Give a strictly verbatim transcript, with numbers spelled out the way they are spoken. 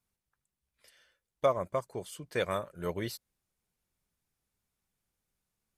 Par un parcours souterrain, le ruisseau